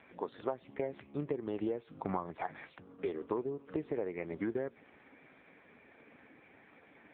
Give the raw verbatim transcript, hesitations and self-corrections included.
cosas básicas, intermedias como avanzadas, pero todo te será de gran ayuda